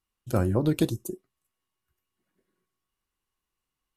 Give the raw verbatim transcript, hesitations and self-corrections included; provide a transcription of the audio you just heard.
supérieure de qualité.